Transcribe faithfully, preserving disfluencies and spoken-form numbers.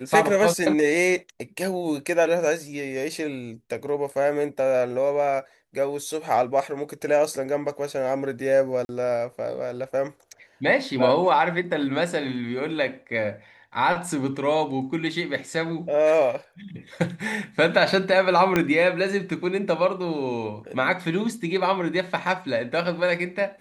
صعب الفكرة بس خالص. ان ايه الجو كده، الواحد عايز ي- يعيش التجربة، فاهم انت اللي هو بقى جو الصبح على البحر، ممكن تلاقي اصلا جنبك مثلا عمرو دياب ولا فا- ولا فاهم. ماشي، ما هو عارف انت المثل اللي بيقول لك آه، عدس بتراب وكل شيء بحسابه. اه فانت عشان تقابل عمرو دياب لازم تكون انت برضو معاك فلوس تجيب عمرو دياب في حفلة، انت واخد بالك انت.